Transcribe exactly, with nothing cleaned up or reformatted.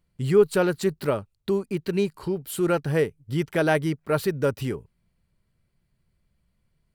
यो चलचित्र 'तु इतनी खूबसूरत है' गीतका लागि प्रसिद्ध थियो।